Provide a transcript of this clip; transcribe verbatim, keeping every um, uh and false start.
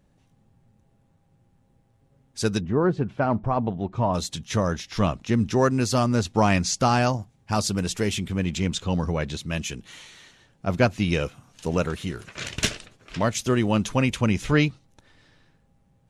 said the jurors had found probable cause to charge Trump. Jim Jordan is on this, Brian Stile, House Administration Committee, James Comer, who I just mentioned. I've got the uh, the letter here. March thirty-first, twenty twenty-three.